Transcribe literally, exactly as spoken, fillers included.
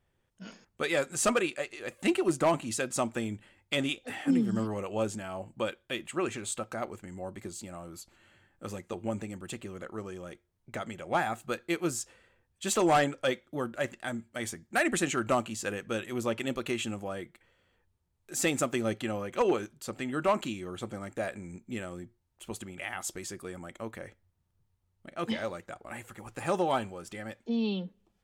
But yeah, somebody, I, I think it was Donkey, said something, and he, I don't even remember what it was now, but it really should have stuck out with me more because, you know, it was, it was like the one thing in particular that really like got me to laugh. But it was just a line like where I, I'm, like I said, ninety percent sure Donkey said it, but it was like an implication of like saying something like, you know, like, oh, something you're donkey or something like that. And, you know, it's supposed to mean ass, basically. I'm like, okay. I'm like, okay, I like that one. I forget what the hell the line was, damn it. Mm.